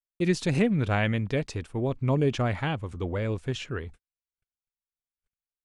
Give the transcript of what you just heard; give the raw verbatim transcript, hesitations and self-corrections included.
It is to him that I am indebted for what knowledge I have of the whale fishery.